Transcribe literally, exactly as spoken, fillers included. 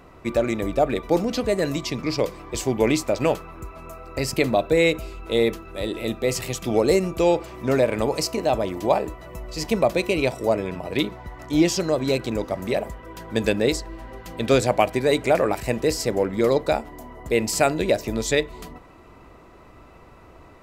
evitar lo inevitable. Por mucho que hayan dicho incluso exfutbolistas, no. Es que Mbappé, eh, el, el P S G estuvo lento, no le renovó. Es que daba igual. Si es que Mbappé quería jugar en el Madrid y eso no había quien lo cambiara. ¿Me entendéis? Entonces a partir de ahí, claro, la gente se volvió loca pensando y haciéndose